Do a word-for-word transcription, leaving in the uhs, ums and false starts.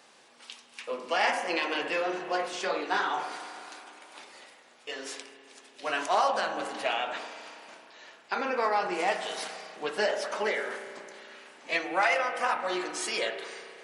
The last thing I'm going to do, I'd like to show you now, is when I'm all done with the job, I'm going to go around the edges with this clear, and right on top where you can see it,